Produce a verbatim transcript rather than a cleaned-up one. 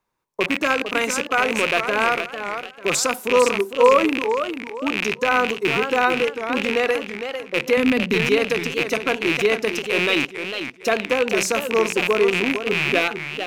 hôpital principal mo Dakar ko safrordu ɓoyndu udditandu e hitande ujunere e temedde jeetati e capanɗe jeetati e nayyi caggal nde safrordu gore ndu udda